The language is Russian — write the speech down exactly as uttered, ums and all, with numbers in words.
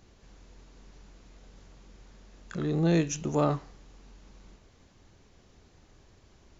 линейдж два